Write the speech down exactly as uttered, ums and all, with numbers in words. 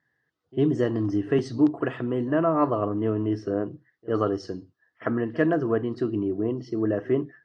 Imdanen di Facebook ur ḥemmlen ara ad ɣren iwennisen iḍrisen, ḥemmlen kan ad walin tugniwin, tiwlafin.